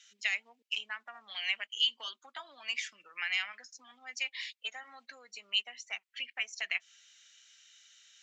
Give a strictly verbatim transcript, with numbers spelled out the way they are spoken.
যাই হোক এই নামটা আমার মনে নেই। বাট এই গল্পটাও অনেক সুন্দর। মানে আমার কাছে মনে হয় যে এটার মধ্যেও যে মেয়েটার স্যাক্রিফাইস টা দেখ